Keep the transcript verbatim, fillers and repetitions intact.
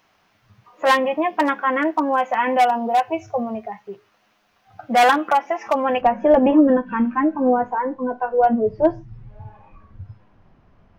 Selanjutnya, penekanan penguasaan dalam grafis komunikasi. Dalam proses komunikasi lebih menekankan penguasaan pengetahuan khusus